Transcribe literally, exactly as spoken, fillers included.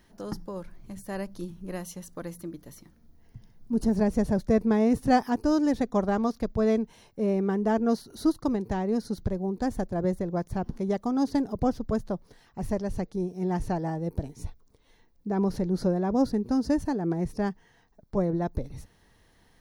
A todos por estar aquí. Gracias por esta invitación. Muchas gracias a usted, maestra. A todos les recordamos que pueden eh, mandarnos sus comentarios, sus preguntas a través del WhatsApp que ya conocen o, por supuesto, hacerlas aquí en la sala de prensa. Damos el uso de la voz entonces a la maestra Puebla Pérez.